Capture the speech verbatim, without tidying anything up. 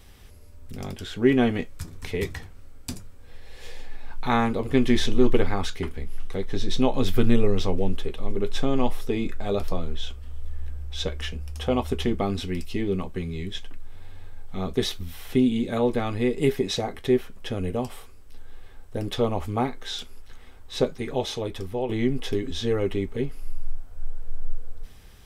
Now I'll just rename it Kick, and I'm going to do a little bit of housekeeping, okay, because it's not as vanilla as I wanted. I'm going to turn off the L F Os section, turn off the two bands of E Q, they're not being used. Uh, this V E L down here, if it's active, turn it off. Then turn off max, set the oscillator volume to zero D B.